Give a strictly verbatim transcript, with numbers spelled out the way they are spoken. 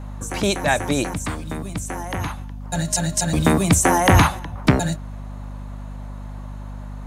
Repeat that beat. When you inside out, gonna turn it, turn it, when you inside out, gonna